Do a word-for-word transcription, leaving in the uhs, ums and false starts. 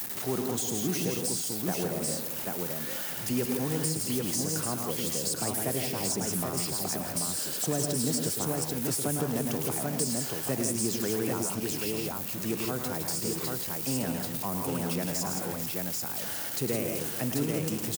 political solutions that would end it. That would end it. The opponents of peace accomplished this by fetishizing Hamas's violence, so as to mystify the fundamental violence that is the Israeli occupation, the apartheid state, and ongoing genocide. Today, and during the